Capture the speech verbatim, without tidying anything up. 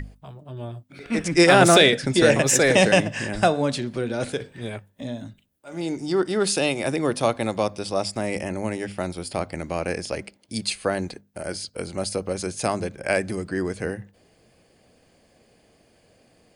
I'm, I'm a. It's, yeah, I'm no, say it. Concerning. Yeah, I'm say it. Yeah. I want you to put it out there. Yeah. Yeah. I mean, you were you were saying. I think we were talking about this last night, and one of your friends was talking about it. It's like each friend, as as messed up as it sounded, I do agree with her.